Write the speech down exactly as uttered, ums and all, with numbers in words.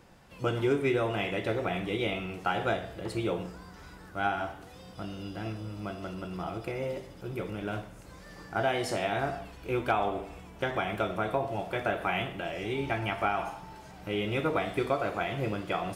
bên dưới video này để cho các bạn dễ dàng tải về để sử dụng. Và mình đang mình mình mình mở cái ứng dụng này lên. Ở đây sẽ yêu cầu các bạn cần phải có một cái tài khoản để đăng nhập vào. Thì nếu các bạn chưa có tài khoản thì mình chọn